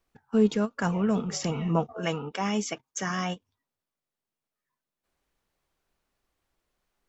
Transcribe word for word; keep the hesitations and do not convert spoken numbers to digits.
去咗九龍城木濘街食齋